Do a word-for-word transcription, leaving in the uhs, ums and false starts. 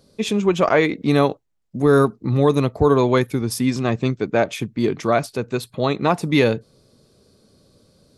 which I, you know, we're more than a quarter of the way through the season. I think that that should be addressed at this point. Not to be a